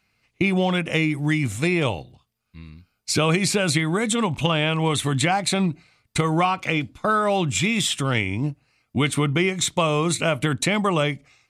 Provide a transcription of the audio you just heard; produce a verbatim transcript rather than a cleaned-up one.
He wanted a reveal. Mm. So he says the original plan was for Jackson to rock a pearl G-string, which would be exposed after Timberlake